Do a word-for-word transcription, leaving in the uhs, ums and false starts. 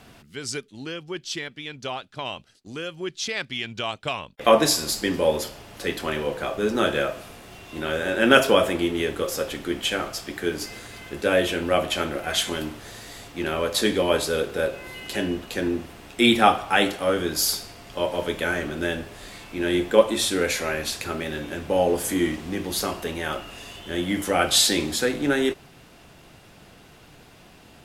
Visit live with champion dot com. live with champion dot com. Oh, this is a spin bowlers T twenty World Cup. There's no doubt. You know, and, and that's why I think India have got such a good chance, because Jadeja and Ravichandra Ashwin, you know, are two guys that that can can eat up eight overs of, of a game, and then, you know, you've got your Suresh Reyes to come in and, and bowl a few, nibble something out. You know, Yuvraj Singh. So, you know, you